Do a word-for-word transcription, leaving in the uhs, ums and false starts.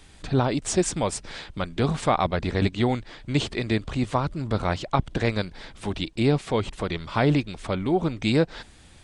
Laizismus. Man dürfe aber die Religion nicht in den privaten Bereich abdrängen, wo die Ehrfurcht vor dem Heiligen verloren gehe,